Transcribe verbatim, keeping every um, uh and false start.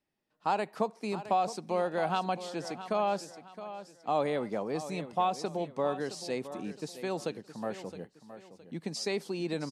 How to cook the Impossible Burger, how much does it cost? Oh, here we go. Is the Impossible Burger safe to eat? This feels like a commercial here. You can safely eat an